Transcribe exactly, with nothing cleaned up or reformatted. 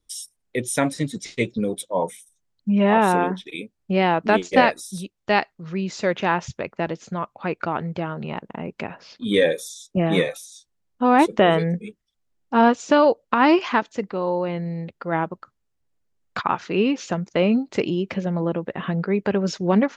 it's something to take note of. Yeah. Absolutely. Yeah, that's that Yes. that research aspect that it's not quite gotten down yet, I guess. Yes. Yeah. Yes. All right then. Supposedly. Uh, so I have to go and grab a c- coffee, something to eat because I'm a little bit hungry, but it was wonderful